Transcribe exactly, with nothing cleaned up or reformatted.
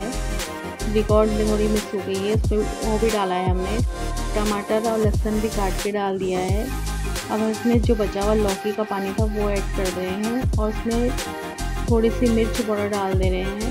Record थोड़ी mix हो गई है, इसमें वो भी डाला है हमने। टमाटर और लहसुन भी काट के डाल दिया है। अब इसमें जो बचा हुआ लौकी का पानी था वो ऐड कर रहे हैं और इसमें थोड़ी सी मिर्च पाउडर डाल दे रहे हैं।